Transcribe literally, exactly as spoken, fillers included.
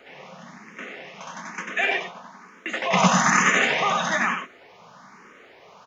Enemy spot!